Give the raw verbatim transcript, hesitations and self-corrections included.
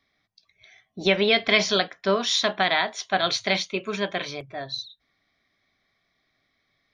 Hi havia tres lectors separats per als tres tipus de targetes.